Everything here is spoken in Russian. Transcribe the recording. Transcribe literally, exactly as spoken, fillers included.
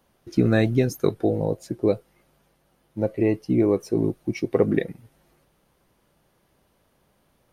Креативное агентство полного цикла накреативило целую кучу проблем.